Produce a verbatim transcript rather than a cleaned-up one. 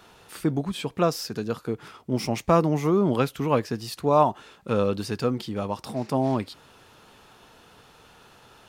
fait beaucoup sur place, c'est-à-dire qu'on ne change pas d'enjeu, on reste toujours avec cette histoire euh, de cet homme qui va avoir trente ans et qui